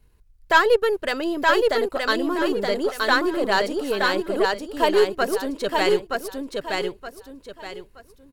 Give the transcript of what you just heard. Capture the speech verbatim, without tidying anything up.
Taliban ప్రమేయంపై తనకు అనుమానం ఉందని స్థానిక రాజకీయ నాయకుడు ఖలీద్ పష్తూన్ చెప్పారు.